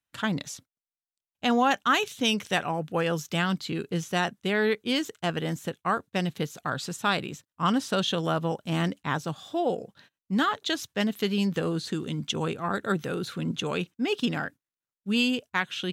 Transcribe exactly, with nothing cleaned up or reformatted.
kindness. And what I think that all boils down to is that there is evidence that art benefits our societies on a social level and as a whole, not just benefiting those who enjoy art or those who enjoy making art. We actually